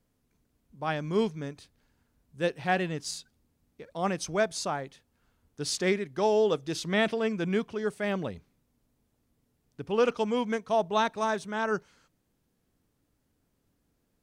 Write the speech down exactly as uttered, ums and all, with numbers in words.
by a movement that had in its, on its website the stated goal of dismantling the nuclear family. The political movement called Black Lives Matter